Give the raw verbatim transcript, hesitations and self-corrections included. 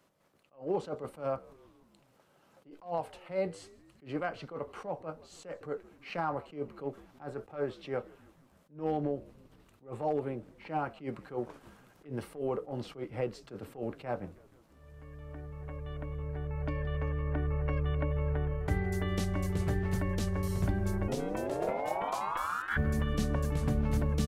I also prefer the aft heads, because you've actually got a proper separate shower cubicle as opposed to your normal revolving shower cubicle in the forward ensuite heads to the forward cabin.